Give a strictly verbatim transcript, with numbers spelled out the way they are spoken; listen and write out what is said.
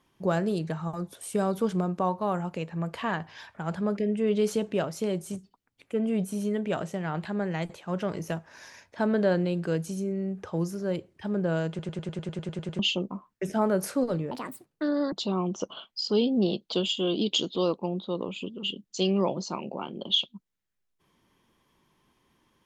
管理，然后需要做什么报告，然后给他们看，然后他们根据这些表现基，根据基金的表现，然后他们来调整一下他们的那个基金投资的他们的就就就就就就就就就就是吗？持仓的策略。这样子。嗯，这样子，所以你就是一直做的工作都是就是金融相关的，是吗？